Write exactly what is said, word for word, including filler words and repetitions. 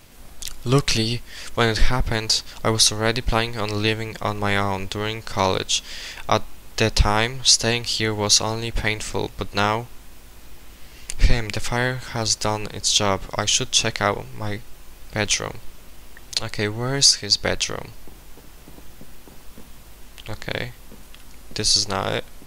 Luckily, when it happened, I was already planning on living on my own during college. At that time, staying here was only painful, but now... Hmm, the fire has done its job. I should check out my bedroom. Okay, where is his bedroom? Okay, this is not it.